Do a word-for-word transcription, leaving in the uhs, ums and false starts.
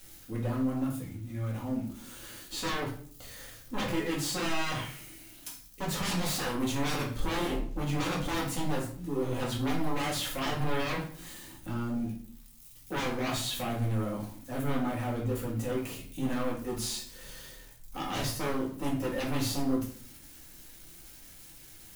we're down one nothing, you know, at home. So, look, it, it's uh, it's hard to say. Would you rather play? Would you rather play a team that has won the last five in a row, um, or lost five in a row? Everyone might have a different take. You know, it, it's. I still think that every single